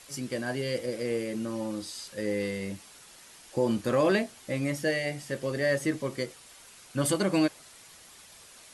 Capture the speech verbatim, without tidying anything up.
sin que nadie eh, eh, nos eh, controle en ese, se podría decir, porque nosotros con